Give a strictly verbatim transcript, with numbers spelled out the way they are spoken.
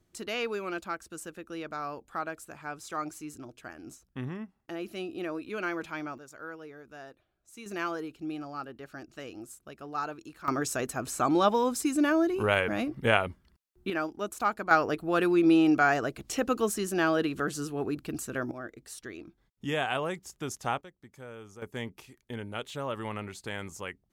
Today, we want to talk specifically about products that have strong seasonal trends. Mm-hmm. And I think, you know, you and I were talking about this earlier, that seasonality can mean a lot of different things. Like a lot of e-commerce sites have some level of seasonality. Right. Right. Yeah. You know, let's talk about like what do we mean by like a typical seasonality versus what we'd consider more extreme. Yeah, I liked this topic because I think in a nutshell, everyone understands like